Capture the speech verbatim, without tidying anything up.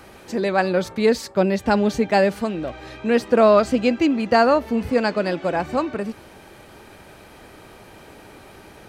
Se le van los pies con esta música de fondo. Nuestro siguiente invitado funciona con el corazón.